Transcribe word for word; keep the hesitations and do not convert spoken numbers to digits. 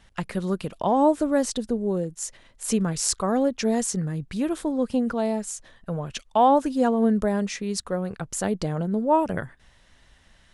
I could look at all the rest of the woods, see my scarlet dress in my beautiful looking glass, and watch all the yellow and brown trees growing upside down in the water.